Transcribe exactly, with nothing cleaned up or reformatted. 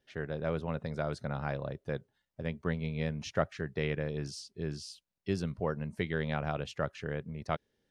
Sure, that, that was one of the things I was going to highlight, that I think bringing in structured data is is is important, and figuring out how to structure it. And he talked